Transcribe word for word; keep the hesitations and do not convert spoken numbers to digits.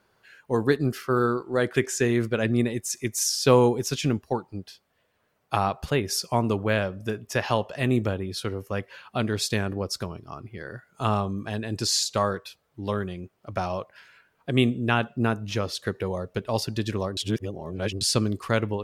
or written for right click save, but I mean, it's it's so it's such an important uh, place on the web that to help anybody sort of like understand what's going on here, um, and and to start learning about. I mean, not not just crypto art, but also digital art. Some incredible